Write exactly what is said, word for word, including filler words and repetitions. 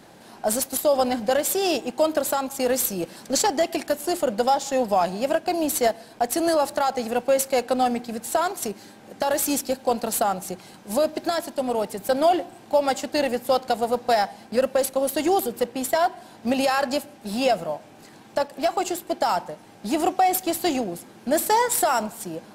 застосованих до Росії і контрсанкцій Росії. Лише декілька цифр до вашої уваги. Єврокомісія оцінила втрати європейської економіки від санкцій та російських контрсанкцій. В дві тисячі п'ятнадцятому році це нуль цілих чотири десятих відсотка ВВП Європейського Союзу, це п'ятдесят мільярдів євро. Так я хочу спитати, Європейський Союз несе санкції,